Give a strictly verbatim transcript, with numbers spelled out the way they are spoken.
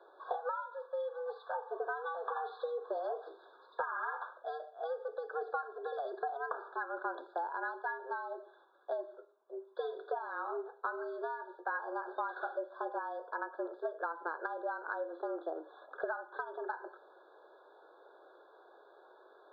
It might just be even the stress because I know it sounds stupid, but it is a big responsibility putting on this camera concert, and I don't know if deep down I'm really nervous about it, and that's why I got this headache and I couldn't sleep last night. Maybe I'm overthinking because I was panicking about the